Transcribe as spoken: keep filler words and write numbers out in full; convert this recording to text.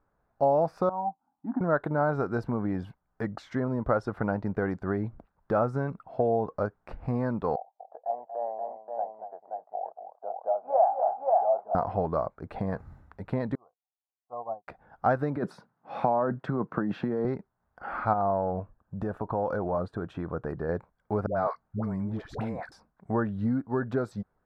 Also, you can recognize that this movie is extremely impressive for nineteen thirty-three. Doesn't hold a candle to anything nineteen fifty-four. Just does not hold up. It can't. It can't do it. So, like, I think it's hard to appreciate how difficult it was to achieve what they did without. I mean, you just can't. We're you. We're just